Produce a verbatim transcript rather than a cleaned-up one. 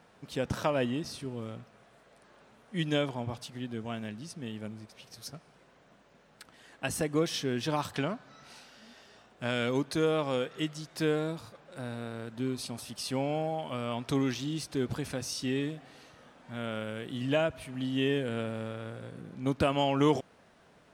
qui a travaillé sur euh, une œuvre en particulier de Brian Aldiss, mais il va nous expliquer tout ça. À sa gauche, Gérard Klein, euh, auteur, euh, éditeur euh, de science-fiction, euh, anthologiste, préfacier. Euh, il a publié euh, notamment Le